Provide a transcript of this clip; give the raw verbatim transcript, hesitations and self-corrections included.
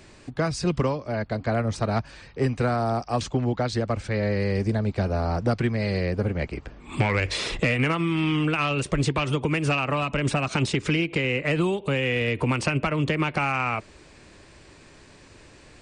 Newcastle, però eh, que encara no estarà entre els convocats ja per fer dinàmica de, de, primer, de primer equip. Molt bé. Eh, anem amb els principals documents de la roda de premsa de Hansi Flick. Eh, Edu, eh, començant per un tema que